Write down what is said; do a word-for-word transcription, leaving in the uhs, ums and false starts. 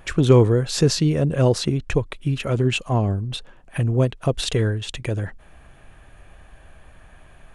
Which was over, Sissy and Elsie took each other's arms and went upstairs together.